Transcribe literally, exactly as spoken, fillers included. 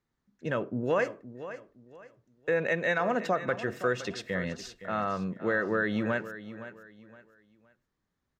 you know, what, what, what, and, and, and I want to talk about your first experience, um, where, where you went, where you went, where you went, where you went.